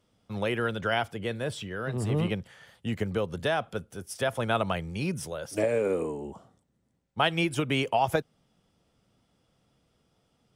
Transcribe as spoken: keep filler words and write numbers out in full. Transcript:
later in the draft again this year and mm-hmm. see if you can you can build the depth, but it's definitely not on my needs list. No. My needs would be off it.